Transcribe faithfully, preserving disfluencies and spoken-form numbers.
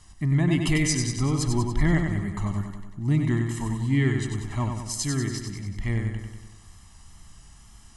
In many cases, those who apparently recovered lingered for years with health seriously impaired.